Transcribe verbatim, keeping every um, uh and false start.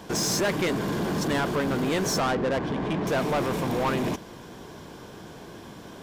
the second snap ring on the inside that actually keeps that lever from wanting to